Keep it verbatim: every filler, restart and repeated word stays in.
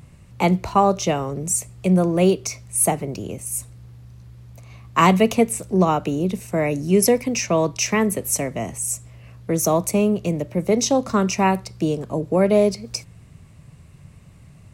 and Paul Jones in the late seventies. Advocates lobbied for a user-controlled transit service, resulting in the provincial contract being awarded to